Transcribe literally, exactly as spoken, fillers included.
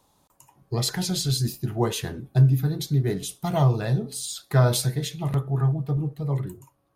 Les cases es distribueixen en diferents nivells paral·lels que segueixen el recorregut abrupte del riu.